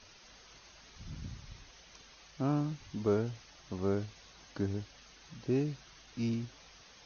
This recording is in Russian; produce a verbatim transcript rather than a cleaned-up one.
А, Б, В, Г, Д, И.